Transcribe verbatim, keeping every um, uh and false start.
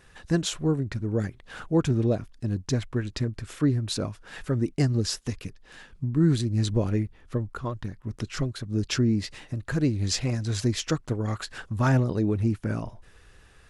then swerving to the right or to the left in a desperate attempt to free himself from the endless thicket, bruising his body from contact with the trunks of the trees and cutting his hands as they struck the rocks violently when he fell.